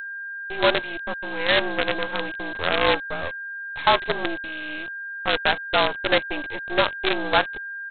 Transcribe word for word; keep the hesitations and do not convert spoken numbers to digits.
we want to be self-aware and we want to know how we can grow, but how can we be our best selves? And I think it's not being less